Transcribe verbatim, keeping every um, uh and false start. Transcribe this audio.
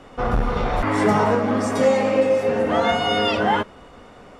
Sorry for mistakes.